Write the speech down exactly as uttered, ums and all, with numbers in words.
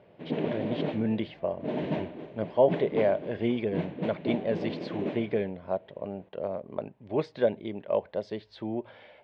oder nicht mündig war. Und dann brauchte er Regeln, nach denen er sich zu regeln hat. Und äh, man wusste dann eben auch, dass sich zu